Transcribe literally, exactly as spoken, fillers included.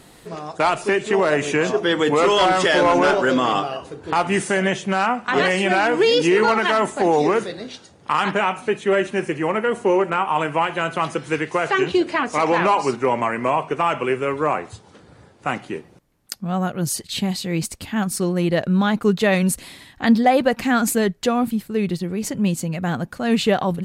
That situation. Should be withdrawn, Chairman, that remark. Have you finished now? Yeah, you know, you want to go forward. I'm at the situation is, if you want to go forward now, I'll invite you to answer specific questions. Thank you, Councillor. I will not withdraw my remark because I believe they're right. Thank you. Well, that was Cheshire East Council leader Michael Jones and Labour councillor Dorothy Flood at a recent meeting about the closure of